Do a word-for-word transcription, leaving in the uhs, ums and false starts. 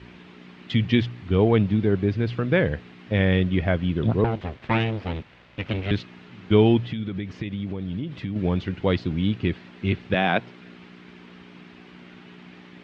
to just go and do their business from there. And you have either roads or trains, and you can just go to the big city when you need to, once or twice a week, if if that.